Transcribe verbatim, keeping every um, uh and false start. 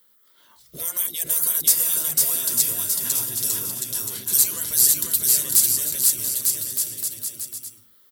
You're not gonna tell me what to do, cause you represent the community.